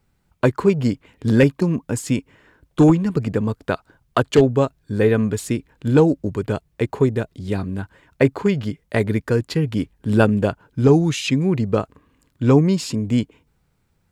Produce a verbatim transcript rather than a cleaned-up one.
ꯑꯩꯈꯣꯏꯒꯤ ꯂꯩꯇꯨꯝ ꯑꯁꯤ ꯇꯣꯏꯅꯕꯒꯤꯗꯃꯛꯇ ꯑꯆꯧꯕ ꯂꯩꯔꯝꯕꯁꯤ ꯂꯧ ꯎꯕꯗ ꯑꯩꯈꯣꯏꯗ ꯌꯥꯝꯅ ꯑꯩꯈꯣꯏꯒꯤ ꯑꯦꯒ꯭ꯔꯤꯀꯜꯆꯔꯒꯤ ꯂꯝꯗ ꯂꯧꯎ ꯁꯤꯡꯎꯔꯤꯕ ꯂꯧꯃꯤꯁꯤꯡꯗꯤ